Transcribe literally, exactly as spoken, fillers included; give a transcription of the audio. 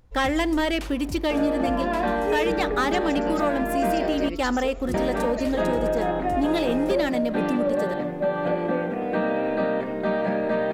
കള്ളന്മാരെ പിടിച്ചു കഴിഞ്ഞിരുന്നെങ്കിൽ കഴിഞ്ഞ അരമണിക്കൂറോളം സി സി ടി വി ക്യാമറയെ കുറിച്ചുള്ള ചോദ്യങ്ങൾ ചോദിച്ച് നിങ്ങൾ എന്തിനാണ് എന്നെ ബുദ്ധിമുട്ടിച്ചത്?